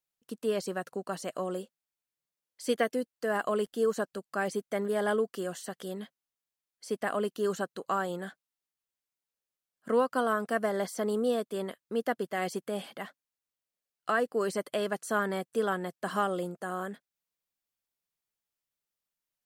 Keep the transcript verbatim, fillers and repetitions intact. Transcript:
Kaikki tiesivät, kuka se oli. Sitä tyttöä oli kiusattu kai sitten vielä lukiossakin. Sitä oli kiusattu aina. Ruokalaan kävellessäni mietin, mitä pitäisi tehdä. Aikuiset eivät saaneet tilannetta hallintaan.